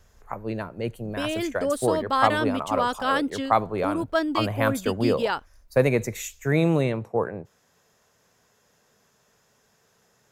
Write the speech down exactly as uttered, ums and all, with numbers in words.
probably not making massive strides forward. You're probably on autopilot. You're probably on, on the hamster wheel. So I think it's extremely important